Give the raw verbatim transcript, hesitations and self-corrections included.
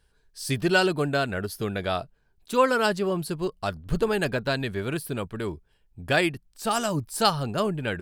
శిథిలాల గుండా నడుస్తుండగా చోళ రాజవంశపు అద్భుతమైన గతాన్ని వివరిస్తున్నప్పుడు గైడ్ చాలా ఉత్సాహంగా ఉండినాడు.